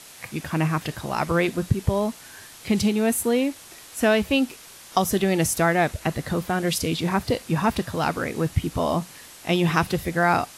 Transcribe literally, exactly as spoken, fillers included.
you kind of have to collaborate with people continuously. So I think also doing a startup at the co-founder stage, you have to you have to collaborate with people, and you have to figure out